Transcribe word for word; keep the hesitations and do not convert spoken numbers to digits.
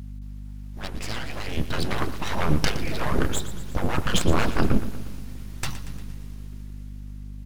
When Germany does not follow these orders, the workers will